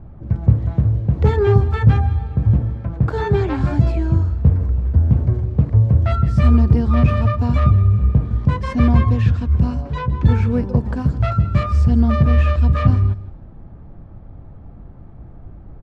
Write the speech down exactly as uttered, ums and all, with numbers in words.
Des mots comme à la radio. Ça ne dérangera pas, ça n'empêchera pas de jouer aux cartes, ça n'empêchera pas